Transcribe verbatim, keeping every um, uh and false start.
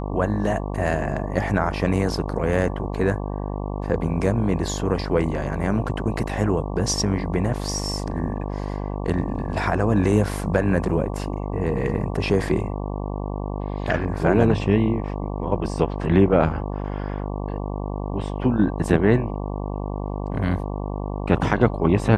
ولا آه احنا عشان هي ذكريات وكده فبنجمل الصورة شوية؟ يعني هي ممكن تكون كانت حلوة بس مش بنفس ال- الحلاوة اللي هي في بالنا دلوقتي. آه انت شايف ايه؟ هل والله انا فعلا؟ شايف اه بالظبط. ليه بقى؟ بص، طول زمان مم. كانت حاجه كويسه